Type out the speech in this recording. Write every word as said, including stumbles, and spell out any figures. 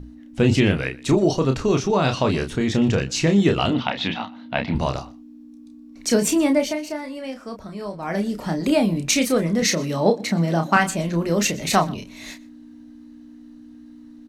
分析认为，九五后的特殊爱好也催生着千亿蓝海市场。来听报道。九七年的珊珊因为和朋友玩了一款恋与制作人的手游，成为了花钱如流水的少女。